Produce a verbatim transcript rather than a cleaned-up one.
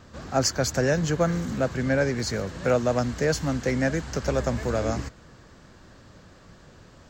Els castellans juguen la primera divisió, però el davanter es manté inèdit tota la temporada.